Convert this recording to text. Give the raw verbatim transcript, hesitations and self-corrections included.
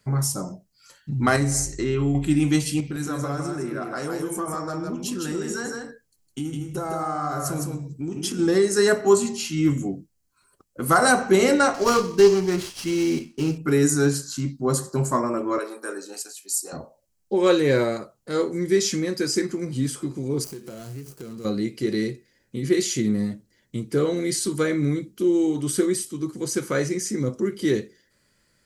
informação. Mas eu queria investir em empresa brasileira. Aí eu ouvi falar da Multilaser e da são, Multilaser e a Positivo. Vale a pena ou eu devo investir em empresas tipo as que estão falando agora de inteligência artificial? Olha, o investimento é sempre um risco que você está arriscando ali querer investir, né? Então, isso vai muito do seu estudo que você faz em cima. Por quê?